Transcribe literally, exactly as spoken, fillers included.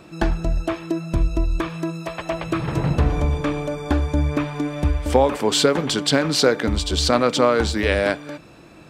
Fog for seven to ten seconds to sanitize the air.